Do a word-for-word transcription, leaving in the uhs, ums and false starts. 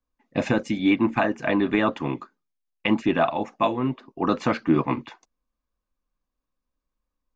Erfährt sie jedenfalls eine Wertung, entweder aufbauend oder zerstörend.